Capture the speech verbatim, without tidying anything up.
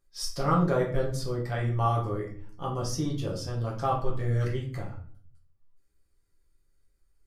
Strangai pensoi ca imagoi amasigas en la capo de Erika.